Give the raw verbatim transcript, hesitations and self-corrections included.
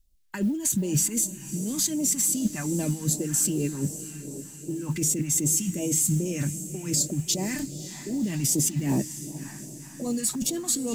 Algunas veces no se necesita una voz del cielo. Lo que se necesita es ver o escuchar una necesidad. Cuando escuchamos lo